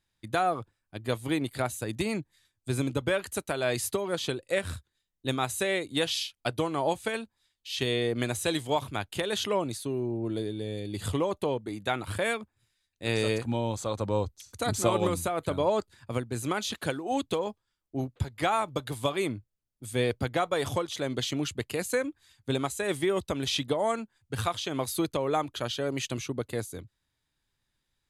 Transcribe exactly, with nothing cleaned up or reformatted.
הדר הגברי נקרא סיידין, וזה מדבר קצת על ההיסטוריה של איך למעשה יש אדון האופל, שמנסה לברוח מהכלא שלו, ניסו לכלוא אותו בעידן אחר. קצת כמו שר הטבעות. קצת מאוד כמו שר הטבעות, אבל בזמן שקלעו אותו, הוא פגע בגברים, ופגע ביכולת שלהם בשימוש בקסם, ולמעשה הביא אותם לשיגעון, בכך שהם הרסו את העולם כאשר הם השתמשו בקסם.